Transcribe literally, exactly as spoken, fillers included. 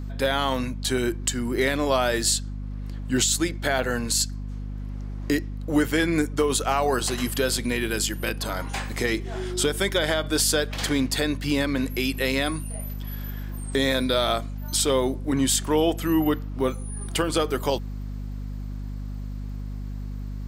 down to to analyze your sleep patterns it, within those hours that you've designated as your bedtime. Okay, so I think I have this set between ten P M and eight A M and uh, so when you scroll through what what turns out they're called